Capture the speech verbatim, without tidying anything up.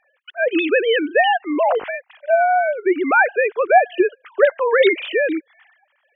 In that moment, uh, you might say, well, that's just preparation.